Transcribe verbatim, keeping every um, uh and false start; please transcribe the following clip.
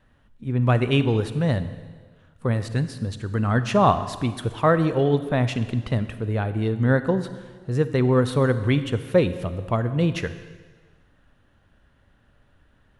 even by the ablest men. For instance, Mister Bernard Shaw speaks with hearty old-fashioned contempt for the idea of miracles, as if they were a sort of breach of faith on the part of nature.